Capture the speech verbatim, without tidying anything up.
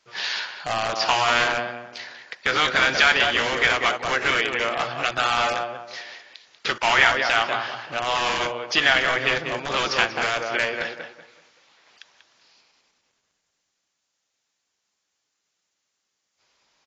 啊炒完，有时候可能加点油，给它把锅热一热，让它就保养一下嘛，然后尽量用一些什么木头铲子啊之类的。